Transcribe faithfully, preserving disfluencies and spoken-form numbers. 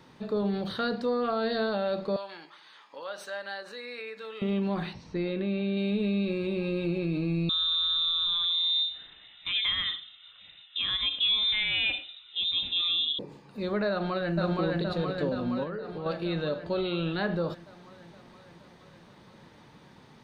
خطاياكم وسنزيد المحسنين. ഇവിടെ നമ്മൾ രണ്ടും കൂട്ടിച്ചേർത്ത് പോകുമ്പോൾ